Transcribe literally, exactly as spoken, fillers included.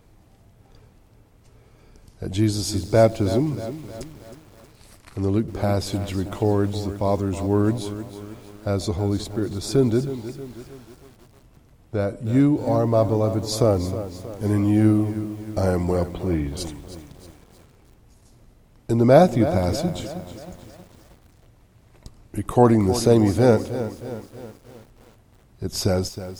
At Jesus' baptism, and the Luke passage records the Father's words as the Holy Spirit descended, that you are my beloved Son, and in you I am well pleased. In the Matthew passage, recording the same event, it says,